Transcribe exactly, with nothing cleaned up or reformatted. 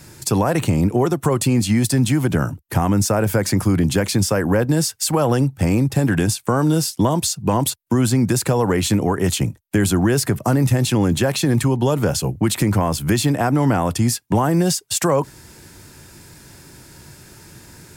to lidocaine or the proteins used in Juvederm. Common side effects include injection site redness, swelling, pain, tenderness, firmness, lumps, bumps, bruising, discoloration, or itching. There's a risk of unintentional injection into a blood vessel, which can cause vision abnormalities, blindness, stroke,